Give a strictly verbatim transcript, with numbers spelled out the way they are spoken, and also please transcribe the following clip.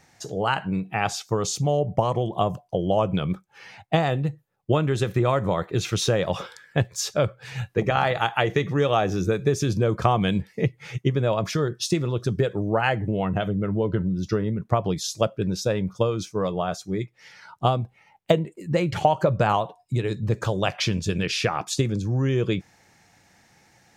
Latin asks for a small bottle of laudanum and wonders if the aardvark is for sale. And so the guy, I, I think, realizes that this is no common, even though I'm sure Stephen looks a bit rag-worn, having been woken from his dream and probably slept in the same clothes for a last week. Um, and they talk about, you know, the collections in this shop. Stephen's really